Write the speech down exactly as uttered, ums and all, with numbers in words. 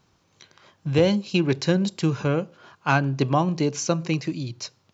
Then he returned to her and demanded something to eat.